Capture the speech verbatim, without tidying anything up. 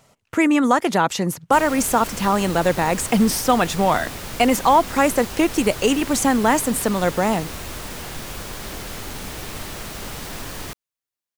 premium luggage options, buttery soft Italian leather bags, and so much more. And is all priced at fifty to eighty percent less than similar brands.